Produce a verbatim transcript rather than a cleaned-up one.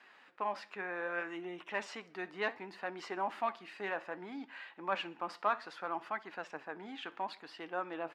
Je pense qu'il est classique de dire qu'une famille, c'est l'enfant qui fait la famille. Et moi, je ne pense pas que ce soit l'enfant qui fasse la famille. Je pense que c'est l'homme et la